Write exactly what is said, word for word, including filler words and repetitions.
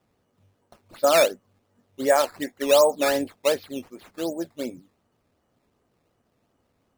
So, he asked if the old man's blessings were still with me.